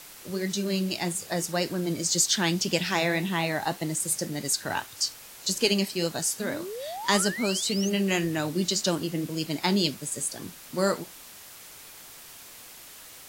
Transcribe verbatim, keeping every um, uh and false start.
we're doing as, as white women is just trying to get higher and higher up in a system that is corrupt. Just getting a few of us through. As opposed to, no, no, no, no, no, we just don't even believe in any of the system. We're